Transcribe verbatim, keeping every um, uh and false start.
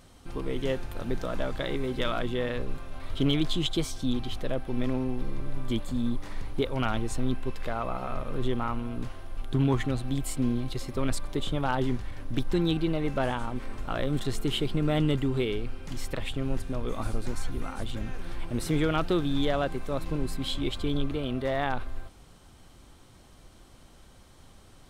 Povědět, aby to Adélka i věděla, že, že největší štěstí, když teda pominu dětí, je ona, že jsem jí potkala, že mám tu možnost být s ní, že si toho neskutečně vážím. Byť to nikdy nevybarám, ale jen přes ty všechny moje neduhy jí strašně moc miluju a hrozně si jí vážím. Já myslím, že ona to ví, ale ty to aspoň uslyší ještě i někde jinde a